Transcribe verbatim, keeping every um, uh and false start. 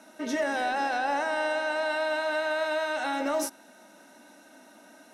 جاء